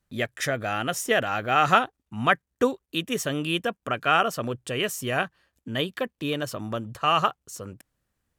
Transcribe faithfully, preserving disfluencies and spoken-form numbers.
यक्षगानस्य रागाः मट्टु इति सङ्गीतप्रकारसमुच्चयस्य नैकट्येन सम्बद्धाः सन्ति।